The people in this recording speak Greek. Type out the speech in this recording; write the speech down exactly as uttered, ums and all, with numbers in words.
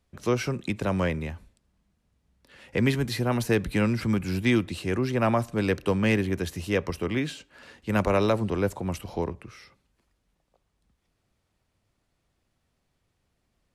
εκδόσεων η Τραμοένεια. Εμείς με τη σειρά μας θα επικοινωνήσουμε με τους δύο τυχερούς για να μάθουμε λεπτομέρειες για τα στοιχεία αποστολής, για να παραλάβουν το λεύκομα στο χώρο τους.